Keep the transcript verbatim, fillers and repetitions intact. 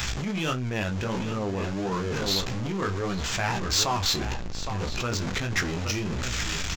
You young men don't know what war is, and you are growing fat and saucy in a pleasant country in June.